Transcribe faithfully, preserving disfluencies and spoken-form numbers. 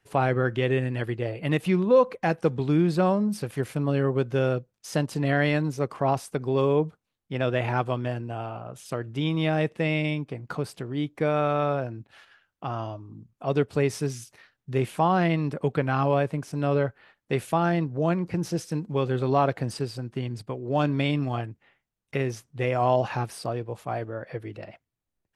fiber, get it in every day. And if you look at the blue zones, if you're familiar with the centenarians across the globe, you know, they have them in uh, Sardinia, I think, and Costa Rica and um, other places. They find Okinawa, I think is another. They find one consistent, well, there's a lot of consistent themes, but one main one is they all have soluble fiber every day.